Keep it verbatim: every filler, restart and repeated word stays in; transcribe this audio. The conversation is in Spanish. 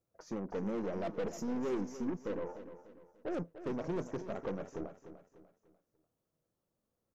acción con ella, la persigue y sí, pero eh, te imaginas que es para comérsela.